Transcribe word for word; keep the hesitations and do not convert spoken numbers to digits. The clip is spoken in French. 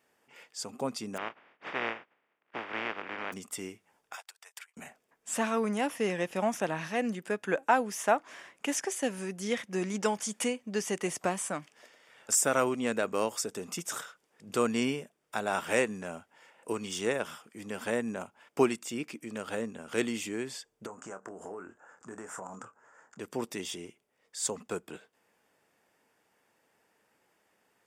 son continent pour ouvrir l'humanité à tout être humain. Saraounia fait référence à la reine du peuple Haoussa. Qu'est-ce que ça veut dire de l'identité de cet espace ? Saraounia d'abord, c'est un titre donné à la reine au Niger, une reine politique, une reine religieuse, donc qui a pour rôle de défendre, de protéger son peuple.